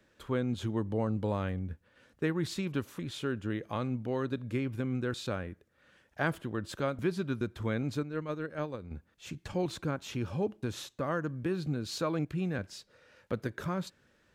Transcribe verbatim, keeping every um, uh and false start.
twins who were born blind. They received a free surgery on board that gave them their sight. Afterward, Scott visited the twins and their mother, Ellen. She told Scott she hoped to start a business selling peanuts, but the cost